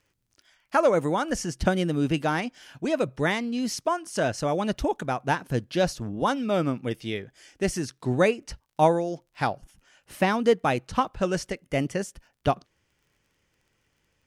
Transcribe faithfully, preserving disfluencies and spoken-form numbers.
Hello everyone, this is Tony the Movie Guy. We have a brand new sponsor, so I want to talk about that for just one moment with you. This is Great Oral Health, founded by top holistic dentist Doctor